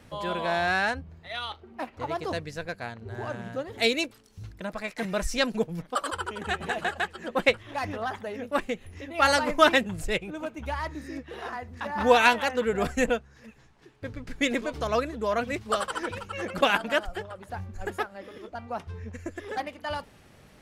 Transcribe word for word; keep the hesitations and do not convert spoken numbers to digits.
Hancur kan? Ayo. Eh, jadi kita tuh? bisa ke kanan. Eh ini kenapa kayak kembar siam goblok? Woi, enggak jelas dah ini. Woi, kepala gua anjing. Lu bertigaan di situ aja. Gua angkat tuh dua-duanya. Pip, pip, ini Pip, tolong ini dua orang nih gua. Gua angkat. Gua enggak bisa, enggak bisa enggak ikut-ikutan gua. Kan kita lewat